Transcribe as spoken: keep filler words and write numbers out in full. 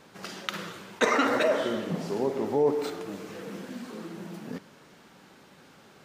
בשורות טובות.